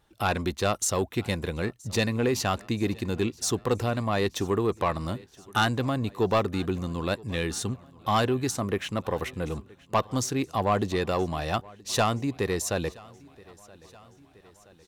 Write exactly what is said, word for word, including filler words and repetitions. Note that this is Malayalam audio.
ആരംഭിച്ച സൗഖ്യകേന്ദ്രങ്ങൾ ജനങ്ങളെ ശാക്തീകരിക്കുന്നതിൽ സുപ്രധാനമായ ചുവടുവയ്പ്പാണെന്ന് ആൻഡമാൻ നിക്കോബാർ ദ്വീപിൽ നിന്നുള്ള നഴ്സും ആരോഗ്യസംരക്ഷണ പ്രൊഫഷണലും പത്മശ്രീ അവാർഡ് ജേതാവുമായ ശാന്തി തെരേസ ലക്ഷ്മി